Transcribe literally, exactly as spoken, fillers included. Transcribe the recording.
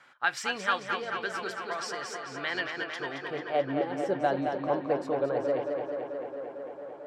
I've seen how their business process management tool can add massive value to complex organizations.